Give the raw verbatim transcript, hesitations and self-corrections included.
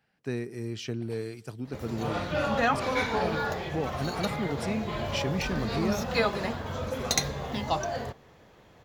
של התאחדות לכדורגל. בוא, אנחנו רוצים שמי שמגיע...